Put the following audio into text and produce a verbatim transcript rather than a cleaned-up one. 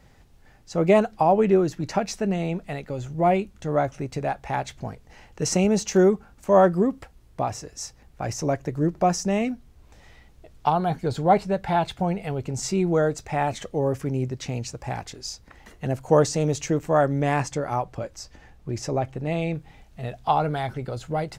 So again, all we do is we touch the name and it goes right directly to that patch point. The same is true for our group buses. If I select the group bus name, it automatically goes right to that patch point and we can see where it's patched or if we need to change the patches. And of course, same is true for our master outputs. We select the name and it automatically goes right to